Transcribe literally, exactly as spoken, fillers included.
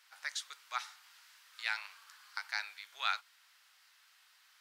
teks khutbah yang akan dibuat